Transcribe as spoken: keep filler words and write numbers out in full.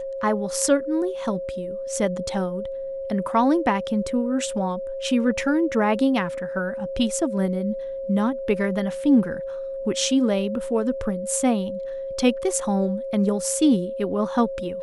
"I will certainly help you," said the toad, and crawling back into her swamp, she returned dragging after her a piece of linen not bigger than a finger, which she laid before the prince, saying, "Take this home, and you'll see it will help you."